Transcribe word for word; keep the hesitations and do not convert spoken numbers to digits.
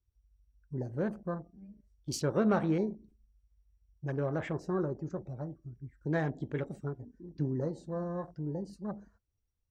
ou la veuve, quoi, qui se remariait. Mais alors la chanson, elle est toujours pareille. Je connais un petit peu le refrain. Tous les soirs, tous les soirs.